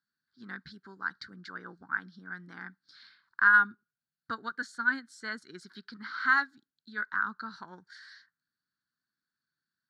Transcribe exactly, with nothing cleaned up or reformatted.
you know, people like to enjoy a wine here and there. Um, but what the science says is if you can have your alcohol